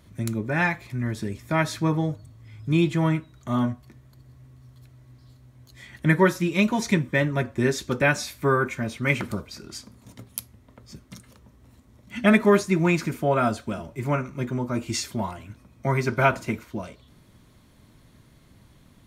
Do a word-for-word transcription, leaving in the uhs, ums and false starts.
Then go back, and there's a thigh swivel, knee joint, um, and of course the ankles can bend like this, but that's for transformation purposes. So, and of course the wings can fold out as well, if you want to make him look like he's flying, or he's about to take flight.